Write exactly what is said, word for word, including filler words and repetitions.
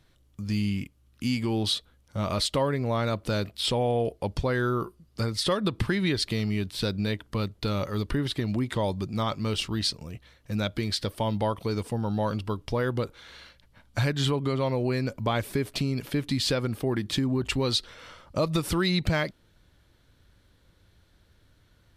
the Eagles, uh, a starting lineup that saw a player that had started the previous game, you had said, Nick, but uh, or the previous game we called, but not most recently, and that being Stephon Barkley, the former Martinsburg player. But Hedgesville goes on to win by fifteen, fifty-seven forty-two, which was, of the three E PAC